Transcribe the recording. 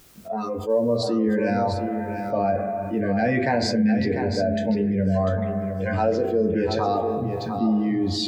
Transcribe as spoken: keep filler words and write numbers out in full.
um, for almost a year now, but you know now you're kind of cemented with that twenty meter mark. You know, how does it feel to be atop D U's